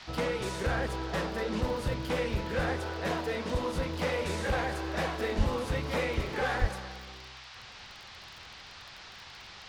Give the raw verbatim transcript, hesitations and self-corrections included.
Играть, этой музыке играть, этой музыке играть, этой музыке играть.